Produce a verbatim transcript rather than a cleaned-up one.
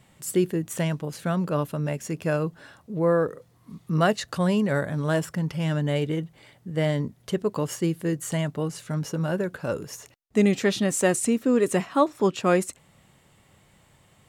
seafood samples from Gulf of Mexico were much cleaner and less contaminated than typical seafood samples from some other coasts. The nutritionist says seafood is a healthful choice.